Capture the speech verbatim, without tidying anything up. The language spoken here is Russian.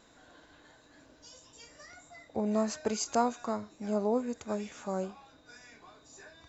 у нас приставка не ловит wi fi